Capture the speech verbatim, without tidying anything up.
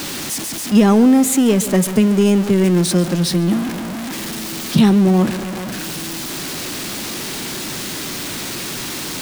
Y aún así estás pendiente de nosotros, Señor. ¡Qué amor!